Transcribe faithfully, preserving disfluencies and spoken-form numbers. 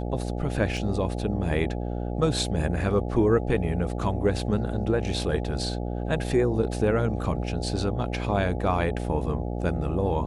of the professions often made, most men have a poor opinion of congressmen and legislators, and feel that their own conscience is a much higher guide for them than the law.